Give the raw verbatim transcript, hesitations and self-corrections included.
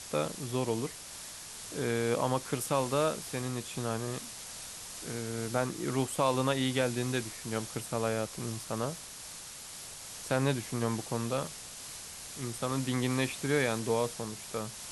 da zor olur. Ee, ama kırsalda senin için hani e, ben ruh sağlığına iyi geldiğini de düşünüyorum kırsal hayatın insana. Sen ne düşünüyorsun bu konuda? İnsanı dinginleştiriyor yani doğa sonuçta.